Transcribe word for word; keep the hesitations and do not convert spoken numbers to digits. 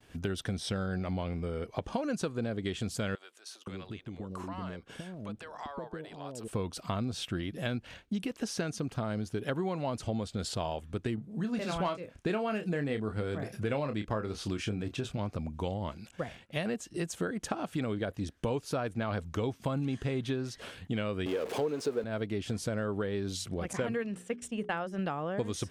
There's concern among the opponents of the Navigation Center that this is going to lead to more crime. But there are already lots of folks on the street, and you get the sense sometimes that everyone wants homelessness solved, but they really they just want, want they don't want it in their neighborhood. Right. They don't want to be part of the solution. They just want them gone. Right. And it's it's very tough. You know, we've got these, both sides now have GoFundMe pages. You know, the opponents of the Navigation Center raised what? Like one hundred sixty thousand dollars? Well, the